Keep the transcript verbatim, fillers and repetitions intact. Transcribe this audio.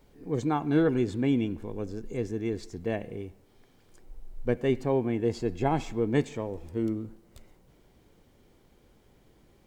was not nearly as meaningful as, as it is today. But they told me, they said, Joshua Mitchell, who